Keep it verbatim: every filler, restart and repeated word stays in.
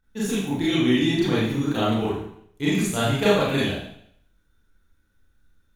കുട്ടികൾ വെടിയേറ്റ് മരിക്കുന്നത് കാണുമ്പോൾ എനിക്ക് സഹിക്കാൻ പറ്റുന്നില്ല.